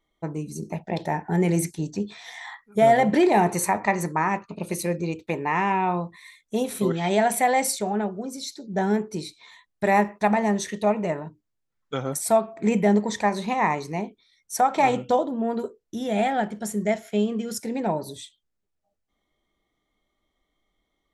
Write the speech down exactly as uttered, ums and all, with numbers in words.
Davis interpreta a Annelise Keating. E aí ela é Aham. brilhante, sabe? Carismática, professora de direito penal, enfim. Aí Oxe. ela seleciona alguns estudantes para trabalhar no escritório dela, Aham. só lidando com os casos reais, né? Só que aí Aham. todo mundo, e ela, tipo assim, defende os criminosos.